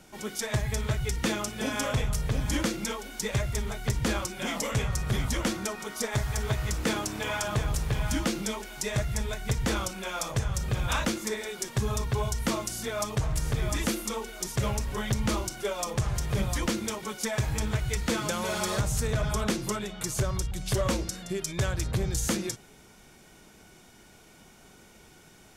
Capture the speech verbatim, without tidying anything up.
But you're acting like it down now. You know you're acting like it down now. You know but you're acting like it down now. You know you're acting like it down now. I tear the club up, fuck show. This flow is gon' bring more dough. You know but you're acting like it down now. Now I say I run it, run it, cause I'm in control. Hypnotic Hennessy.